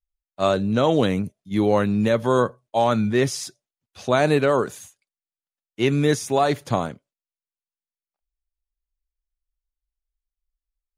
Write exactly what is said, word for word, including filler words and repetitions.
uh, knowing you are never on this planet Earth in this lifetime